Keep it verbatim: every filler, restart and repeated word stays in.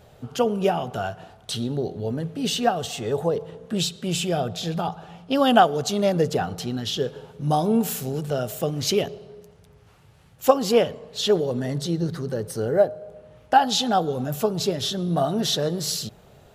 重要的题目，我们必须要学会，必必须要知道。因为呢，我今天的讲题呢是蒙福的奉献。奉献是我们基督徒的责任，但是呢，我们奉献是蒙神喜